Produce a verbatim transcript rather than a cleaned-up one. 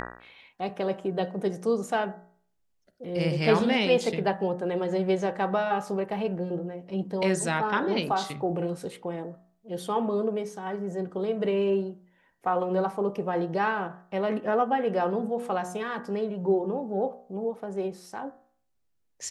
É aquela que dá conta de tudo, sabe? É, É, que a gente pensa que realmente. dá conta, né? Mas às vezes acaba sobrecarregando, né? Então eu não, fa não faço Exatamente. cobranças com ela. Eu só mando mensagem dizendo que eu lembrei, falando, ela falou que vai ligar, ela, ela vai ligar. Eu não vou falar assim, ah, tu nem ligou. Não vou, não vou fazer isso, sabe?